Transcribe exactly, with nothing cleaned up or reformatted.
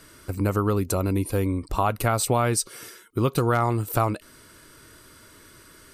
have never really done anything podcast-wise. We looked around, found